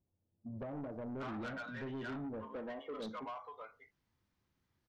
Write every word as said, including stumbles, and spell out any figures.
Dalla galleria, dalla galleria dove veniva scavato dal piccolo